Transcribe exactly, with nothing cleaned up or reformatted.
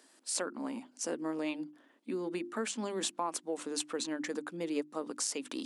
"Certainly," said Merlin. "You will be personally responsible for this prisoner to the Committee of Public Safety."